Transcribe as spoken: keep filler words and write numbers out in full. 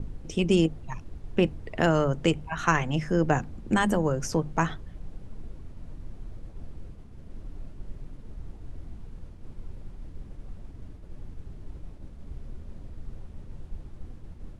ที่ดีอะปิดเอ่อติดตาข่ายนี่คือแบบน่าจะเวิร์กสุดปะ